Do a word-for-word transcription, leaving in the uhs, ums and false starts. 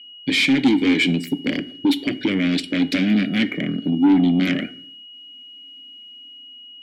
A shaggy version of the bob was popularised by Diana Agron and Rooney Mara.